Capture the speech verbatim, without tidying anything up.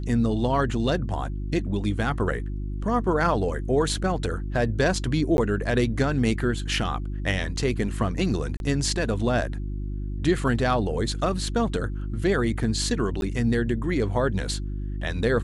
in the large lead pot, it will evaporate. Proper alloy or spelter had best be ordered at a gunmaker's shop and taken from England instead of lead. Different alloys of spelter vary considerably in their degree of hardness, and therefore